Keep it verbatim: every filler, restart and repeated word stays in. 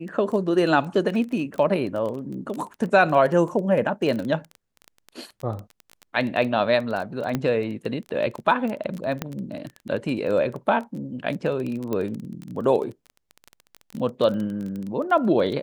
Không không tốn tiền lắm, chơi tennis thì có thể nó cũng thực ra nói thôi không hề đắt tiền đâu nhá. Vâng. Anh anh nói với em là ví dụ anh chơi tennis ở Eco Park ấy, em em đó thì ở Eco Park anh chơi với một đội một tuần bốn năm buổi ấy,